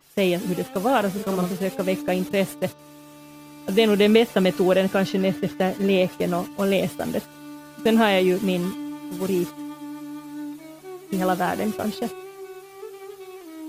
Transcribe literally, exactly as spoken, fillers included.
säga hur det ska vara, så kan man försöka väcka intresse. Det är nog den bästa metoden, kanske näst efter leken och, och läsandet. Sen har jag ju min favorit i hela världen kanske.